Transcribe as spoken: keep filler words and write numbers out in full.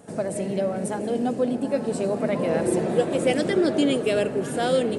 Para seguir avanzando en una política que llegó para quedarse. Los que se anotan no tienen que haber cursado ni